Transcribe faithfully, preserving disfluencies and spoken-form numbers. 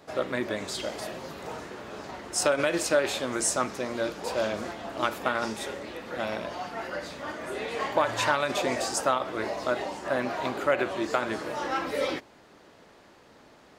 but me being stressed. So meditation was something that um, I found uh, quite challenging to start with, but then incredibly valuable.